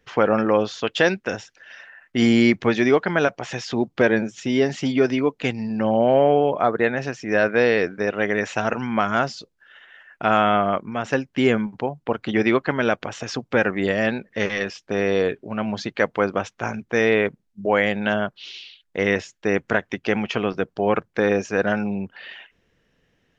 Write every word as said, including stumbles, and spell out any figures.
fueron los ochentas. Y pues yo digo que me la pasé súper en sí, en sí, yo digo que no habría necesidad de, de regresar más, ah, más el tiempo, porque yo digo que me la pasé súper bien, este, una música pues bastante buena, este, practiqué mucho los deportes, eran